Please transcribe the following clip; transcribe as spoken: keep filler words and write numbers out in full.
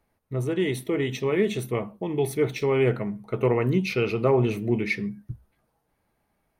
На заре истории человечества он был сверхчеловеком, которого Ницше ожидал лишь в будущем.